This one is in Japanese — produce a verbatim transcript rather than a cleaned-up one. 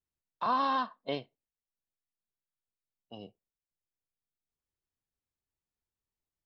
ああ、え、え、